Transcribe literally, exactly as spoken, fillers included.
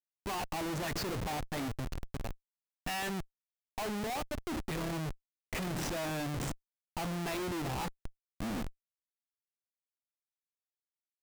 I was like sort of buying, and a lot of the film concerns a maniac